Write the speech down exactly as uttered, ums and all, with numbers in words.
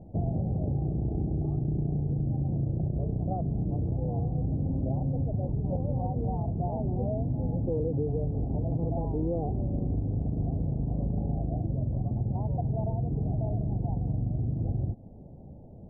Boleh juga Merta dua. Mantap suaranya.